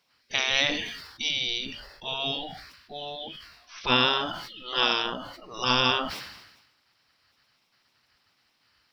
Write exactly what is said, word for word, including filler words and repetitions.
e, i, o, u, fa, la, la.